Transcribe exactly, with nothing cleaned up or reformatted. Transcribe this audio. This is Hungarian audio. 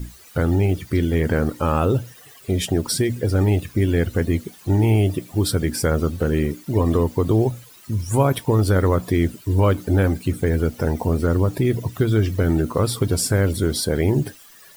négy pilléren áll és nyugszik, ez a négy pillér pedig négy huszadik századbeli gondolkodó, vagy konzervatív, vagy nem kifejezetten konzervatív. A közös bennük az, hogy a szerző szerint